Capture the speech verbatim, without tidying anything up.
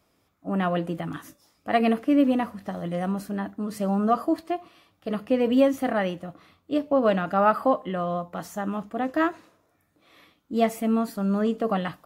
una vueltita más. Para que nos quede bien ajustado, le damos una, un segundo ajuste, que nos quede bien cerradito. Y después, bueno, acá abajo lo pasamos por acá y hacemos un nudito con las